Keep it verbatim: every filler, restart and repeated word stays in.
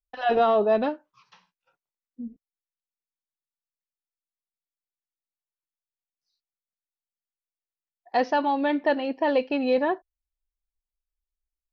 लगा होगा ना। ऐसा मोमेंट तो नहीं था लेकिन ये ना,